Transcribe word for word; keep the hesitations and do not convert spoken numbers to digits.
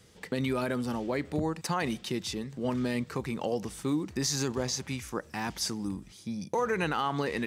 Menu items on a whiteboard, tiny kitchen, one man cooking all the food. This is a recipe for absolute heat. Ordered an omelet in a